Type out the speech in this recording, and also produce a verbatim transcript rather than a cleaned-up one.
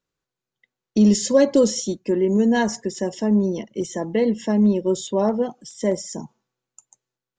Il souhaite aussi que les menaces que sa famille et sa belle-famille reçoivent cessent.